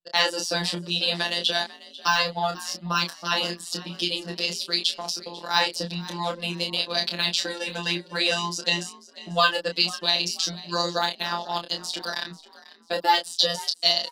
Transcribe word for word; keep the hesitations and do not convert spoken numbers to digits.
As a social media manager, I want my clients to be getting the best reach possible, right? To be broadening their network. And I truly believe Reels is one of the best ways to grow right now on Instagram. But that's just it.